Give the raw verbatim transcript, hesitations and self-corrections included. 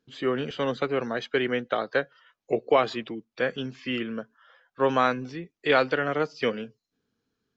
soluzioni sono state ormai sperimentate, o quasi tutte, in film, romanzi e altre narrazioni.